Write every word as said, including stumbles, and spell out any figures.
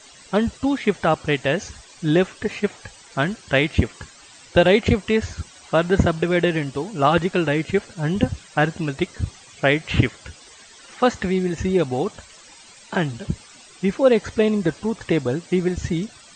and two shift operators, left shift and right shift. The right shift is further subdivided into logical right shift and arithmetic right shift. First we will see about AND. Before explaining the truth table, we will see